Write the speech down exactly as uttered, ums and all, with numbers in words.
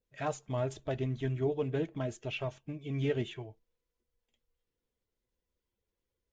Erstmals bei den Junioren-Weltmeisterschaften in Jericho.